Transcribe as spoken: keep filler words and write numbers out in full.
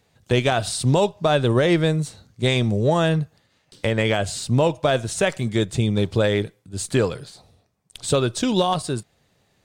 They got smoked by the Ravens game one, and they got smoked by the second good team they played, the Steelers. So the two losses,